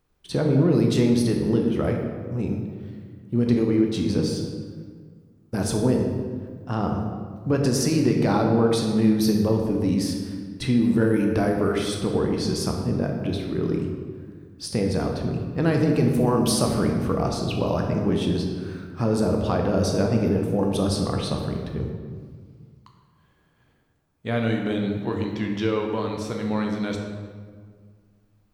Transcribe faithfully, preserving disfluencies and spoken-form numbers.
See, I mean, really, James didn't lose, right? I mean, he went to go be with Jesus. That's a win. Um, but to see that God works and moves in both of these two very diverse stories is something that just really stands out to me. And I think informs suffering for us as well. I think, which is, how does that apply to us? I think it informs us in our suffering too. Yeah, I know you've been working through Job on Sunday mornings, and as